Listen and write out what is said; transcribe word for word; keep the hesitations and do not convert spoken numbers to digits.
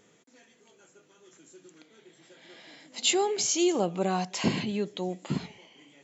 в чем сила брат ютуб